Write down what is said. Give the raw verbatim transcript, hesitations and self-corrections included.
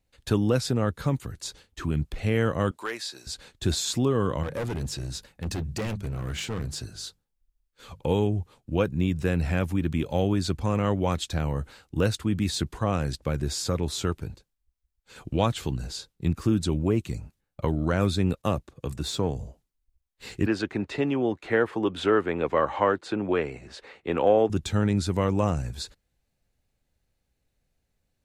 to lessen our comforts, to impair our graces, to slur our evidences, and to dampen our assurances. Oh, what need then have we to be always upon our watchtower, lest we be surprised by this subtle serpent? Watchfulness includes a waking, a rousing up of the soul. It is a continual careful observing of our hearts and ways in all the turnings of our lives,